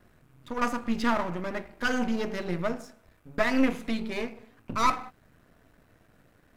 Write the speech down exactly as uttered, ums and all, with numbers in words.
थोड़ा सा पीछे आ रहा हूं, जो मैंने कल दिए थे लेवल्स बैंक निफ्टी के, आप